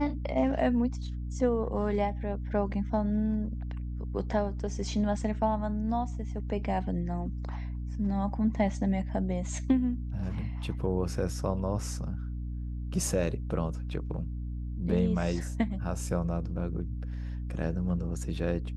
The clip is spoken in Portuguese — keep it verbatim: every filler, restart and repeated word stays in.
É é muito difícil olhar pra pra alguém e falar: "Hum", eu estava tô assistindo uma série e falava: "Nossa, se eu pegava", não, isso não acontece na minha cabeça. É, tipo, você é só, nossa, que série, pronto, tipo, bem Isso. mais racional do bagulho. Credo, mano, você já é, tipo